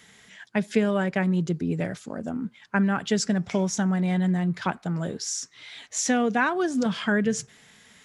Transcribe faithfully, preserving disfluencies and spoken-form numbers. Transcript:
I feel like I need to be there for them. I'm not just going to pull someone in and then cut them loose. So that was the hardest